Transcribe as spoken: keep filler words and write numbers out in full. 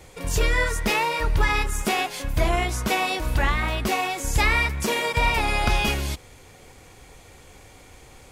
Tuesday, Wednesday, Thursday, Friday, Saturday.